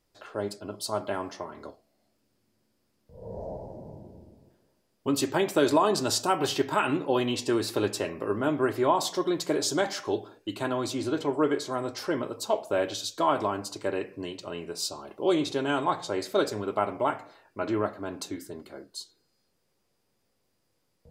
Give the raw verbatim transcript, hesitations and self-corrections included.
create an upside down triangle. Once you've painted those lines and established your pattern, all you need to do is fill it in. But remember, if you are struggling to get it symmetrical, you can always use the little rivets around the trim at the top there, just as guidelines to get it neat on either side. But all you need to do now, like I say, is fill it in with a Bad and Black, and I do recommend two thin coats.